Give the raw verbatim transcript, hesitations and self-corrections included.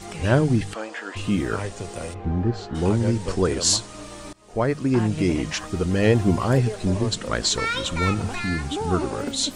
Now we find her here, in this lonely place, quietly engaged with a man whom I have convinced myself is one of Hume's murderers.